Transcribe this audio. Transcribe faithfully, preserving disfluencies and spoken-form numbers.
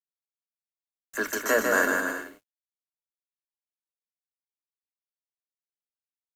الكتاب معنا.